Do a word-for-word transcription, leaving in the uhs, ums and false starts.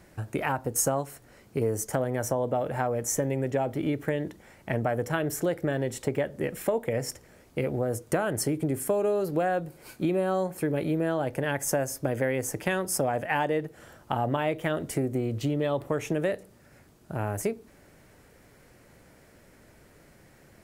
The app itself is telling us all about how it's sending the job to ePrint, and by the time Slick managed to get it focused, it was done. So you can do photos, web, email. Through my email, I can access my various accounts. So I've added uh, my account to the Gmail portion of it. Uh, see?